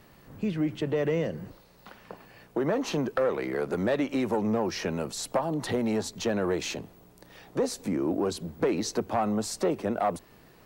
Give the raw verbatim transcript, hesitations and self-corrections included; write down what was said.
he's reached a dead end. We mentioned earlier the medieval notion of spontaneous generation. This view was based upon mistaken observation.